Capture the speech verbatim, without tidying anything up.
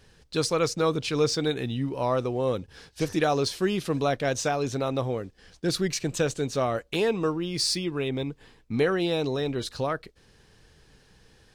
Just let us know that you're listening and you are the one. fifty dollars free from Black Eyed Sally's and On the Horn. This week's contestants are Anne Marie C. Raymond, Marianne Landers Clark,